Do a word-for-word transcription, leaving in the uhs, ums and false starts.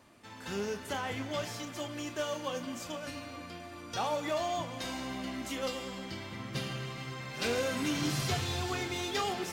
刻在我心中你的温存到永久，和你相依为命永